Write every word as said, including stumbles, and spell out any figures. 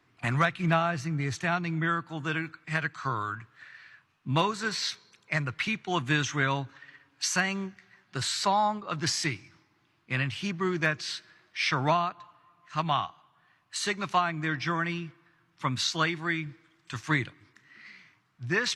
And recognizing the astounding miracle that had occurred, Moses and the people of Israel sang the Song of the Sea. And in Hebrew, that's Shirat Hama, signifying their journey from slavery to freedom. This